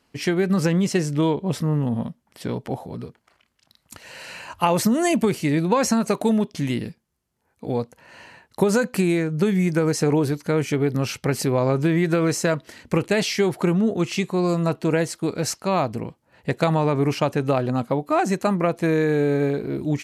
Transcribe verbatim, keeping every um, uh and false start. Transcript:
очевидно, за місяць до основного цього походу. А основний похід відбувався на такому тлі. От. Козаки довідалися, розвідка, очевидно ж, працювала, довідалися про те, що в Криму очікували на турецьку ескадру, яка мала вирушати далі на Кавказ і там брати участь